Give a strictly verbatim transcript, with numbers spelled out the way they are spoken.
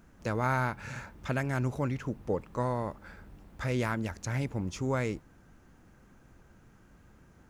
แต่ว่าพนักงานทุกคนที่ถูกปลดก็พยายามอยากจะให้ผมช่วย